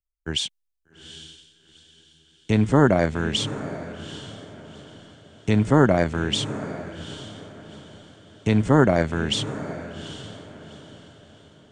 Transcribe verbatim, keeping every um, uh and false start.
Invertivers. Invertivers. Invertivers.